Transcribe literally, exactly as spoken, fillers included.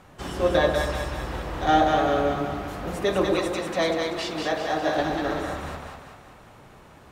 so that uh, instead of wasting time pushing that other ambulance,